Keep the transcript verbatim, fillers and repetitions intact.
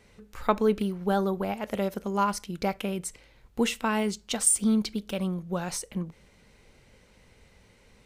Probably be well aware that over the last few decades, bushfires just seem to be getting worse and worse.